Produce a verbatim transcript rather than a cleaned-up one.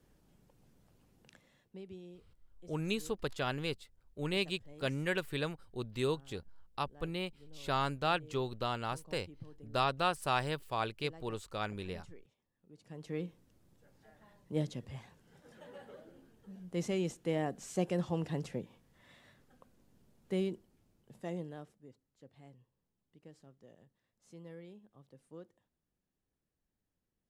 उन्नी सौ पचानुएं च, उ'नें गी कन्नड़ फिल्म उद्योग च अपने शानदार जोगदान आस्तै दादा साहेब फाल्के पुरस्कार मिलेआ।